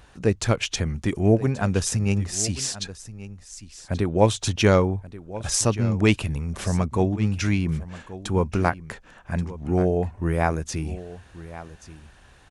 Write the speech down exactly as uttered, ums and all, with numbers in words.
They touched him, the organ and the singing ceased. And it was to Joe a sudden wakening from a golden dream to a black and raw reality.